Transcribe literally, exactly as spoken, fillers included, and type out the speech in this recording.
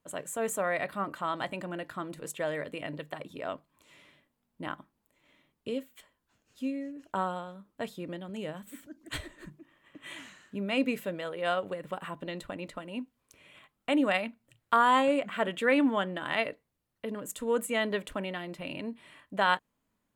I was like, so sorry, I can't come. I think I'm going to come to Australia at the end of that year. Now, if you are a human on the earth, you may be familiar with what happened in twenty twenty. Anyway, I had a dream one night, and it was towards the end of twenty nineteen, that